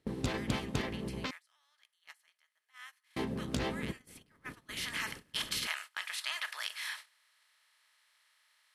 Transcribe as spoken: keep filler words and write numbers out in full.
thirty and thirty-two years old. Yes, I did the math. But Laura and the Secret Revelation have aged him, understandably.